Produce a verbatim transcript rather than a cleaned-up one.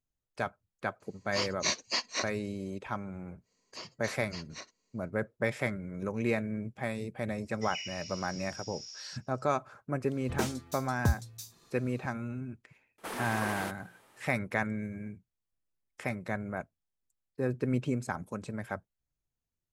จับจับผมไปแบบไปทำไปแข่งเหมือนไปไปแข่งโรงเรียนภายภายในจังหวัดเนี่ยประมาณเนี้ยครับผมแล้วก็มันจะมีทั้งประมาณจะมีทั้งอ่าแข่งกันแข่งกันแบบจะจะมีทีมสามคนใช่ไหมครับ